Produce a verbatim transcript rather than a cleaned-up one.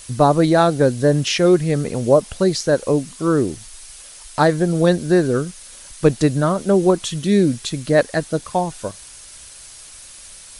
Baba Yaga then showed him in what place that oak grew. Ivan went thither, but did not know what to do to get at the coffer.